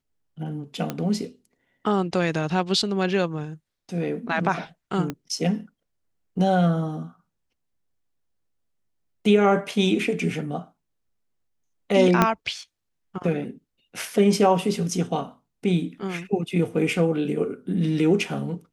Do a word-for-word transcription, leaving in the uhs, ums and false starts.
嗯，这样的东西。嗯，对的，它不是那么热门。对，来吧，那嗯，嗯，行，那 D R P 是指什么？A，D R P，嗯对，分销需求计划；B，嗯数据回收流流程